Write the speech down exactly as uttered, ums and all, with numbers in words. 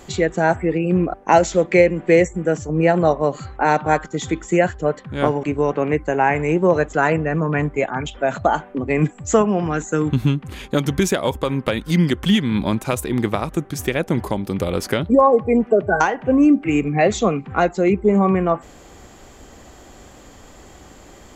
Es ist jetzt auch für ihn ausschlaggebend gewesen, dass er mir nachher auch praktisch fixiert hat. Ja. Aber ich war da nicht alleine. Ich war jetzt allein in dem Moment die Ansprechpartnerin, sagen wir mal so. Mhm. Ja, und du bist ja auch bei, bei ihm geblieben und hast eben gewartet, bis die Rettung kommt und alles, gell? Ja, ich bin total bei ihm geblieben, hell schon. Also ich bin, habe mich noch